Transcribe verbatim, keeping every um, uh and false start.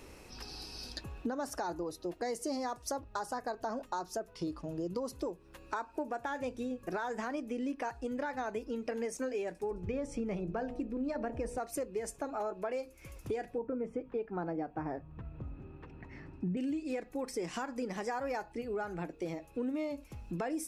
नमस्कार दोस्तों, कैसे हैं आप सब। आशा करता हूं आप सब ठीक होंगे। दोस्तों आपको बता दें कि राजधानी दिल्ली का इंदिरा गांधी इंटरनेशनल एयरपोर्ट देश ही नहीं बल्कि दुनिया भर के सबसे व्यस्तम और बड़े एयरपोर्टों में से एक माना जाता है। दिल्ली एयरपोर्ट से हर दिन हजारों यात्री उड़ान भरते हैं। उनमें बड़ी